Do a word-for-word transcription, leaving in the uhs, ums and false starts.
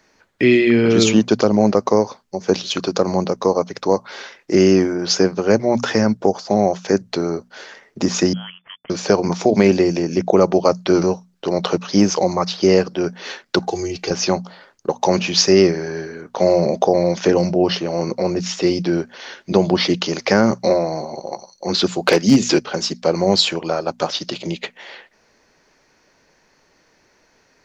Et Je euh, suis totalement d'accord. En fait, je suis totalement d'accord avec toi. Et euh, c'est vraiment très important, en fait, de- d'essayer de faire former les, les, les collaborateurs de l'entreprise en matière de, de communication. Alors, comme tu sais, euh, quand, quand on fait l'embauche et on, on essaye de, d'embaucher quelqu'un, on, on se focalise principalement sur la, la partie technique.